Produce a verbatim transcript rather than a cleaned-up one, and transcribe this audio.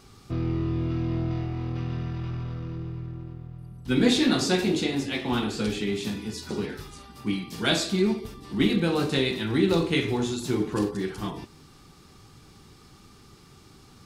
The mission of Second Chance Equine Association is clear. We rescue, rehabilitate, and relocate horses to appropriate homes.